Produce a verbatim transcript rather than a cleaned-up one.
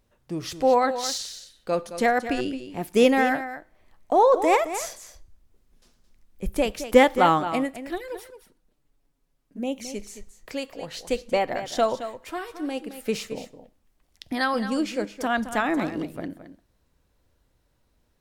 do sports, go to therapy, have dinner. All that, it takes that long. And it kind of makes it click or stick better. So try to make it visual. You know, use your time timer even.